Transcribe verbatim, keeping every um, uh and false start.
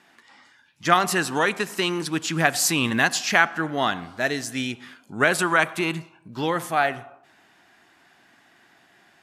John says, write the things which you have seen. And that's chapter one. That is the resurrected, glorified